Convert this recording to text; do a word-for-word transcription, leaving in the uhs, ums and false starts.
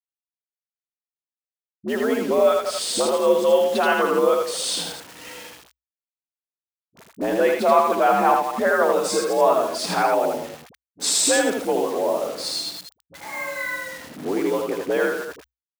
You read books, some of those old-timer books, and they talked about how perilous it was, how sinful it was. We look at their